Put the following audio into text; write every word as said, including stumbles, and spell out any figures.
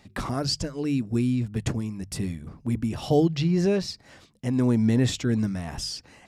constantly weave between the two. We behold Jesus, and then we minister in the Mass.